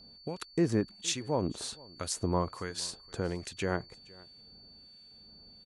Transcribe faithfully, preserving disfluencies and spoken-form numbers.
"What is it she wants?" asked the Marquis, turning to Jack.